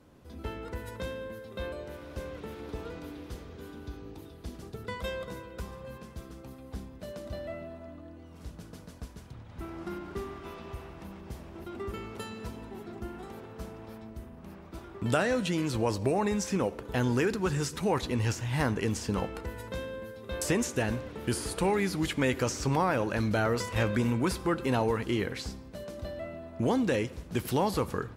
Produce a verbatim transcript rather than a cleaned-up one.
Diogenes was born in Sinope and lived with his torch in his hand in Sinope. Since then, his stories which make us smile embarrassed have been whispered in our ears. One day, the philosopher,